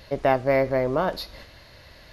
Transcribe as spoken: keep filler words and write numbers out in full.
Appreciate that very, very much.